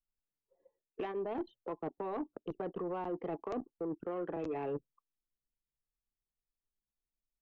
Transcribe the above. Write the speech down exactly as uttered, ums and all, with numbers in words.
Flandes, a poc a poc, es va trobar altre cop control reial.